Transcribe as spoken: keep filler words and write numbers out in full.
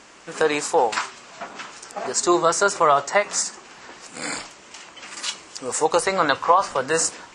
thirty-four. There's two verses for our text. We're focusing on the cross for this